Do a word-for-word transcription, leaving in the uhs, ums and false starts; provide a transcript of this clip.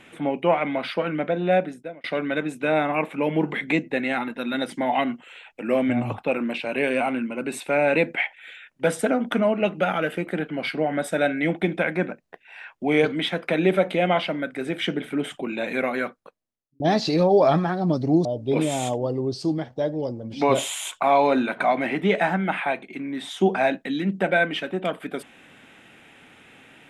في موضوع مشروع الملابس ده مشروع الملابس ده انا عارف اللي هو مربح جدا يعني، ده اللي انا اسمعه عنه، اللي هو من اه. اكتر المشاريع يعني الملابس فيها ربح. بس انا ممكن اقول لك بقى على فكرة مشروع مثلا يمكن تعجبك ومش هتكلفك ياما عشان ما تجازفش بالفلوس كلها، ايه رأيك؟ ماشي، ايه هو اهم حاجه؟ مدروس الدنيا بص والسوق محتاجه ولا مش لا؟ بص اقول لك، اه ما هي دي اهم حاجة، ان السوق هل- اللي انت بقى مش هتتعب في